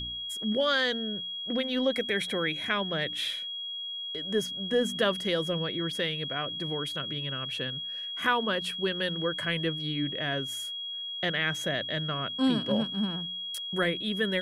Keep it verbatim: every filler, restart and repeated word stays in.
one, when you look at their story, how much this this dovetails on what you were saying about divorce not being an option, how much women were kind of viewed as an asset and not people, mm-hmm, mm-hmm. right? Even their